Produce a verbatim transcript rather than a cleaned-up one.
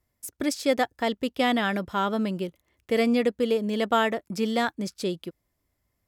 സ്പൃശ്യത കൽപ്പിക്കാനാണു ഭാവമെങ്കിൽ തിരഞ്ഞെടുപ്പിലെ നിലപാടു ജില്ല നിശ്ചയിക്കും